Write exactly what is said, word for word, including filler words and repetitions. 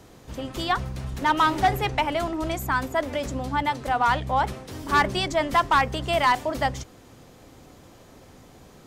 किया। नामांकन से पहले उन्होंने सांसद बृजमोहन अग्रवाल और भारतीय जनता पार्टी के रायपुर दक्षिण